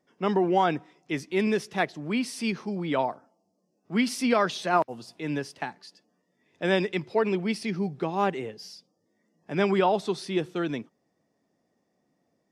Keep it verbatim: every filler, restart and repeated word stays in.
Number one is in this text, we see who we are. We see ourselves in this text. And then importantly, we see who God is. And then we also see a third thing.